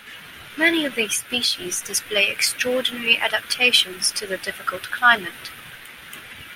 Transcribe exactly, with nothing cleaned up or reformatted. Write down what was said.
Many of these species display extraordinary adaptations to the difficult climate.